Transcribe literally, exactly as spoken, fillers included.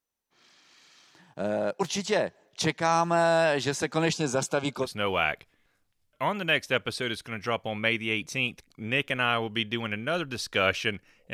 Určitě čekáme, že se konečně zastaví Snowak. On the next episode, it's going to drop on May the eighteenth. Nick and I will be doing another discussion